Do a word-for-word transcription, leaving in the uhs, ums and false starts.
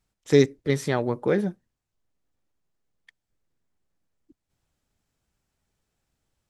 Você pensa em alguma coisa?